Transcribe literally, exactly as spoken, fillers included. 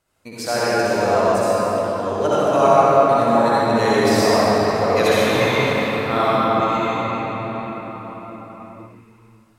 Excited to go out. eleven o'clock in the morning today, so I guess